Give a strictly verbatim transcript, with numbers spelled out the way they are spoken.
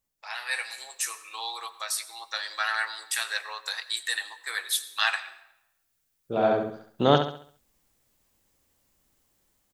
van a haber muchos logros, así como también van a haber muchas derrotas y tenemos que ver su margen. Claro. No,